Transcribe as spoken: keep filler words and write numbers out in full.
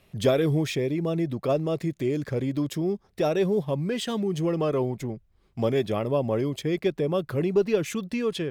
જ્યારે હું શેરીમાંની દુકાનમાંથી તેલ ખરીદું છું, ત્યારે હું હંમેશાં મૂંઝવણમાં રહું છું. મને જાણવા મળ્યું છે કે તેમાં ઘણી બધી અશુદ્ધિઓ છે.